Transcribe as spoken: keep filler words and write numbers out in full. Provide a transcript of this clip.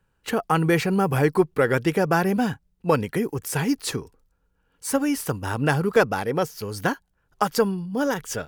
छ अन्वेषणमा भएको प्रगतिका बारेमा म निकै उत्साहित छु। सबै सम्भावनाहरूका बारेमा सोच्दा अचम्म लाग्छ।